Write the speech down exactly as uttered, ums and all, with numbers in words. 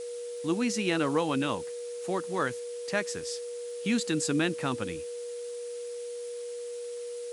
Louisiana Roanoke, Fort Worth, Texas. Houston Cement Company.